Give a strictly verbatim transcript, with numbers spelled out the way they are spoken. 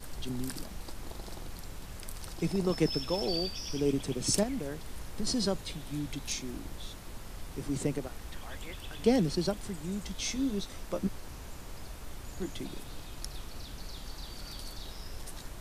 medium. If we look at the goal related to the sender, this is up to you to choose. If we think about the target, again, this is up for you to choose, but to you.